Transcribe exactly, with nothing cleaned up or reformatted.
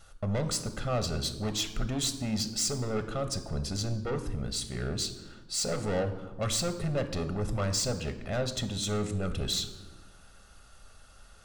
Amongst the causes which produce these similar consequences in both hemispheres, several are so connected with my subject as to deserve notice.